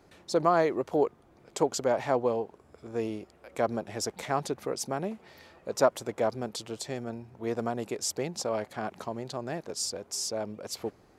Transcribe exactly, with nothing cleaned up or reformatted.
So my report talks about how well the government has accounted for its money. It's up to the government to determine where the money gets spent, so I can't comment on that. It's, it's, um, it's for